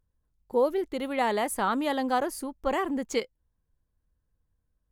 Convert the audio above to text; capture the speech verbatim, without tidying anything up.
கோவில் திருவிழால சாமி அலங்காரம் சூப்பரா இருந்துச்சு.